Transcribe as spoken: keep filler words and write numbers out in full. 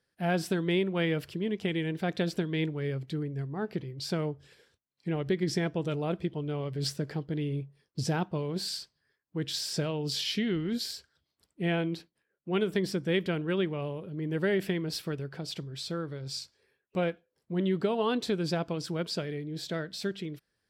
as their main way of communicating, in fact, as their main way of doing their marketing. So, you know, a big example that a lot of people know of is the company Zappos, which sells shoes. And one of the things that they've done really well, I mean, they're very famous for their customer service, but when you go onto the Zappos website and you start searching